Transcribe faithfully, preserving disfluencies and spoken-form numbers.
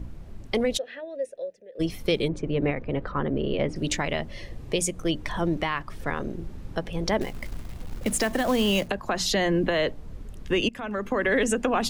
And Rachel, how will this ultimately fit into the American economy as we try to basically come back from a pandemic? It's definitely a question that the econ reporters at the Washington